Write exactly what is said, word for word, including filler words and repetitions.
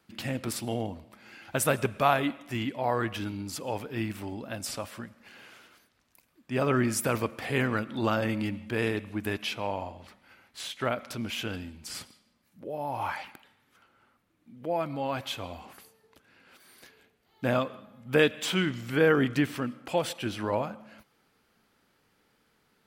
campus lawn as they debate the origins of evil and suffering. The other is that of a parent laying in bed with their child, strapped to machines. Why? Why my child? Now, they're two very different postures, right?